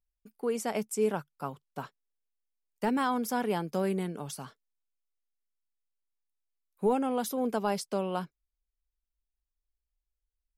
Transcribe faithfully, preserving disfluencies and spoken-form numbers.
Pikku isä etsii rakkautta. Tämä on sarjan toinen osa. Huonolla suuntavaistolla